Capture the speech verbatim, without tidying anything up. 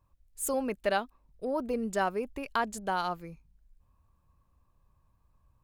ਸੋ ਮਿੱਤਰਾ, ਉਹ ਦਿਨ ਜਾਵੇ ਤੇ ਅੱਜ ਦਾ ਆਵੇ.